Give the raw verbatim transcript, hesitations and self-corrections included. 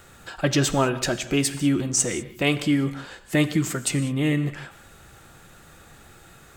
I just wanted to touch base with you and say thank you. Thank you for tuning in.